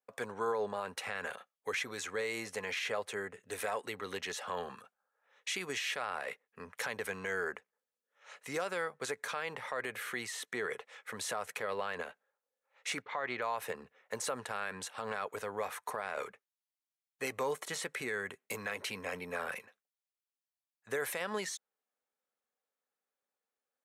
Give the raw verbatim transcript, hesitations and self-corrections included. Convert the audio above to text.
up in rural Montana, where she was raised in a sheltered, devoutly religious home. She was shy and kind of a nerd. The other was a kind-hearted free spirit from South Carolina. She partied often and sometimes hung out with a rough crowd. They both disappeared in nineteen ninety-nine. Their families